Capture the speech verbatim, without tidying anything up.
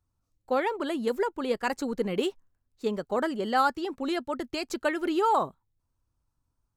கொழம்புல எவ்ளோ புளிய கரைச்சு ஊத்துனேடி? எங்க கொடல் எல்லாத்தையும் புளியப் போட்டு தேய்ச்சு கழுவுறியோ?